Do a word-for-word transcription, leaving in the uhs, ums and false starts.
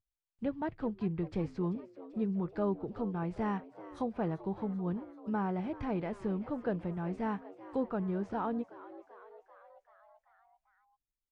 Nước mắt không kìm được chảy xuống, nhưng một câu cũng không nói ra. Không phải là cô không muốn, mà là hết thảy đã sớm không cần phải nói ra. Cô còn nhớ rõ những